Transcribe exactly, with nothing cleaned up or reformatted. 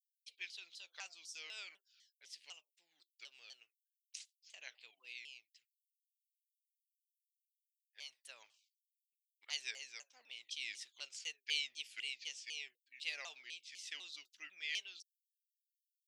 pensou na sua casa usando. Aí você fala, puta, mano, será que eu entro? Então, mas é exatamente isso. Quando você tem de frente assim, geralmente você usa o menos